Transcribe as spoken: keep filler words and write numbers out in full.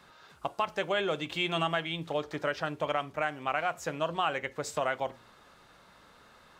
A parte quello di chi non ha mai vinto oltre i trecento Gran Premi, ma ragazzi è normale che questo record